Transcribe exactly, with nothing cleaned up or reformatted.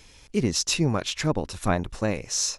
It is too much trouble to find a place.